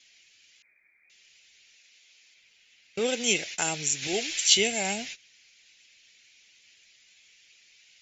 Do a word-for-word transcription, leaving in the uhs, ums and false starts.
турнир амс бум вчера